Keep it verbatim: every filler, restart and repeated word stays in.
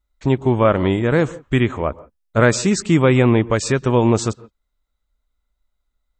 Технику в армии РФ, перехват. Российский военный посетовал на состояние